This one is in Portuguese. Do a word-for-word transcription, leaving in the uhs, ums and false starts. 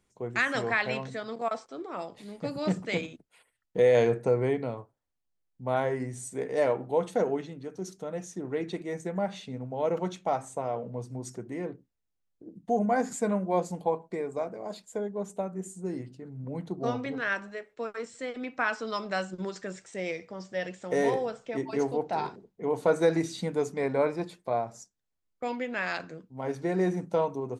Ah, não, Coevicil é Calypso um... eu não gosto, não. Nunca gostei. É, eu também não. Mas, é, igual eu te falei, hoje em dia eu tô escutando esse Rage Against the Machine. Uma hora eu vou te passar umas músicas dele. Por mais que você não goste de um rock pesado, eu acho que você vai gostar desses aí, que é muito bom, viu? Combinado. Depois você me passa o nome das músicas que você considera que são É, boas, que eu e- vou eu vou, escutar. eu vou fazer a listinha das melhores e eu te passo. Combinado. Mas beleza então, Duda.